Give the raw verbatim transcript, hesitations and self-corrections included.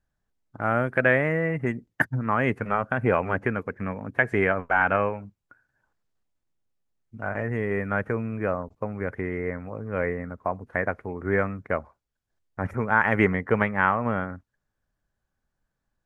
Ờ, cái đấy thì nói thì chúng nó sẽ hiểu mà chứ nó có chúng nó cũng trách gì ở bà đâu. Đấy thì nói chung kiểu công việc thì mỗi người nó có một cái đặc thù riêng, kiểu nói chung ai vì mình cơm manh áo mà.